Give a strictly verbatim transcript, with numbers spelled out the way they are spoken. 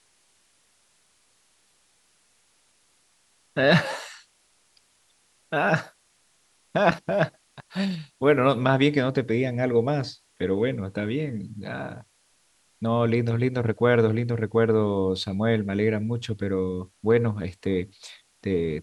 Bueno, no, más bien que no te pedían algo más, pero bueno, está bien. Ya. No, lindos, lindos recuerdos, lindos recuerdos, Samuel, me alegra mucho, pero bueno, este, te,